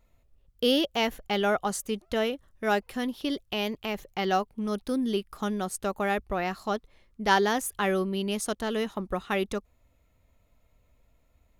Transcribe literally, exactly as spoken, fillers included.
A F এলৰ অস্তিত্বই ৰক্ষণশীল এন এফ এলক নতুন লীগখন নষ্ট কৰাৰ প্ৰয়াসত ডালাছ আৰু মিনেছ'টালৈ সম্প্ৰসাৰিত কৰিব।